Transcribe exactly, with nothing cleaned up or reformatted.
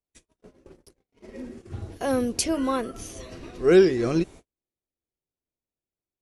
Um, two months. Really? Only?